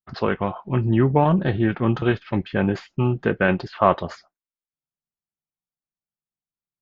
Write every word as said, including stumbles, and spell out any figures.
Schlagzeuger, und Newborn erhielt Unterricht vom Pianisten der Band des Vaters.